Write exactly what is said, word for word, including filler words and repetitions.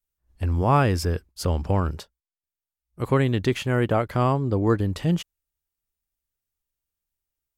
And why is it so important? According to dictionary dot com, the word intention